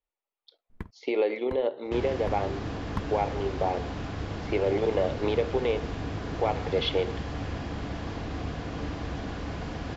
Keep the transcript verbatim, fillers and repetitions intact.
Si la lluna mira a llevant, quart minvant; si la lluna mira a ponent, quart creixent.